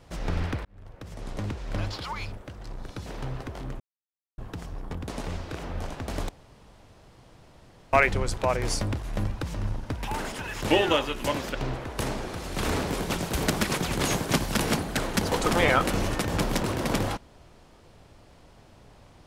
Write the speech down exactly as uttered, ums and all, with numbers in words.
That's three. Body to his bodies. Bull does it, one is there. That's what took me out.